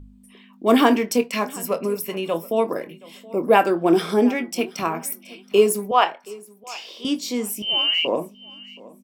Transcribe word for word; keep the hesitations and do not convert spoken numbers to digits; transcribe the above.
one hundred TikToks is what moves the needle forward, but rather one hundred TikToks is what teaches you